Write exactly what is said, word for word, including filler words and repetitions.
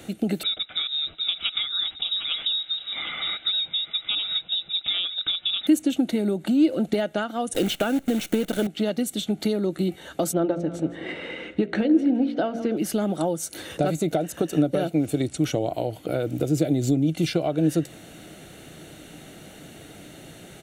You can get. Dschihadistischen Theologie und der daraus entstandenen späteren dschihadistischen Theologie auseinandersetzen. Wir können sie nicht aus dem Islam raus. Darf das, ich Sie ganz kurz unterbrechen, ja, für die Zuschauer auch? Das ist ja eine sunnitische Organisation.